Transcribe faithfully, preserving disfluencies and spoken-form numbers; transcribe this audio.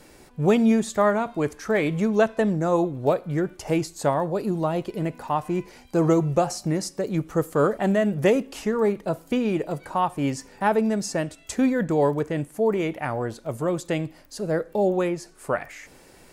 When you start up with trade, you let them know what your tastes are, what you like in a coffee, the robustness that you prefer, and then they curate a feed of coffees, having them sent to your door within forty-eight hours of roasting, so they're always fresh.